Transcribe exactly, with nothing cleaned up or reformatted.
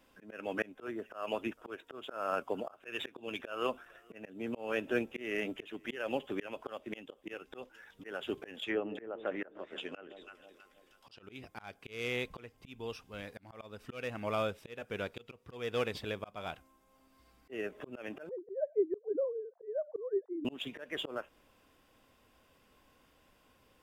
primer momento y estábamos dispuestos a hacer ese comunicado en el mismo momento en que, en que supiéramos, tuviéramos conocimiento cierto de la suspensión de las salidas profesionales. José Luis, ¿a qué colectivos, bueno, hemos hablado de flores, hemos hablado de cera, pero a qué otros proveedores se les va a pagar? Eh, fundamentalmente música, que son las